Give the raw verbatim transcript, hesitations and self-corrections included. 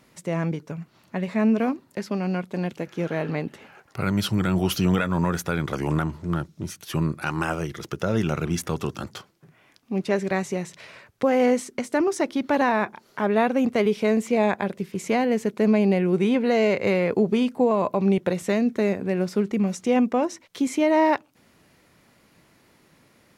este ámbito. Alejandro, es un honor tenerte aquí realmente. Para mí es un gran gusto y un gran honor estar en Radio UNAM, una institución amada y respetada, y la revista otro tanto. Muchas gracias. Pues estamos aquí para hablar de inteligencia artificial, ese tema ineludible, eh, ubicuo, omnipresente de los últimos tiempos. Quisiera